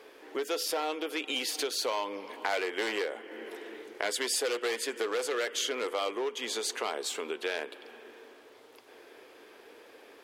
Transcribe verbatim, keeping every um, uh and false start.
with the sound of the Easter song, Alleluia, as we celebrated the resurrection of our Lord Jesus Christ from the dead.